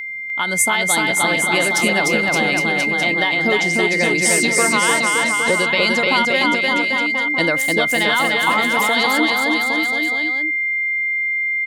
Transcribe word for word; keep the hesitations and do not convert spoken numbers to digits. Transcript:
on the sideline, like the other team that we're playing, and that coach is either going to be super hot, or the veins are popping, and they're flipping out, arms are flailing.